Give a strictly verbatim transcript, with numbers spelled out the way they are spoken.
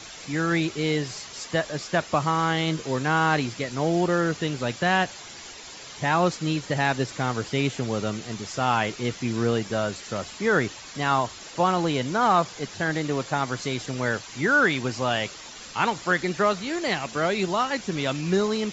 Fury is ste- a step behind or not. He's getting older, things like that. Callis needs to have this conversation with him and decide if he really does trust Fury. Now, funnily enough, it turned into a conversation where Fury was like, I don't freaking trust you now, bro. You lied to me a million